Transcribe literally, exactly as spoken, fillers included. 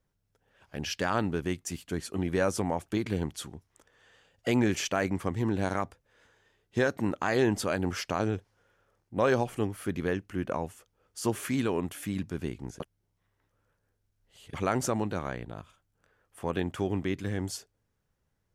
Ein Stern bewegt sich durchs Universum auf Bethlehem zu. Engel steigen vom Himmel herab. Hirten eilen zu einem Stall. Neue Hoffnung für die Welt blüht auf. So viele und viel bewegen sich. Langsam und der Reihe nach. Vor den Toren Bethlehems